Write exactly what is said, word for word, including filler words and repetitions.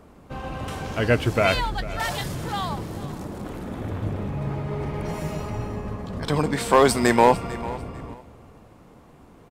I got your back. I don't want to be frozen anymore.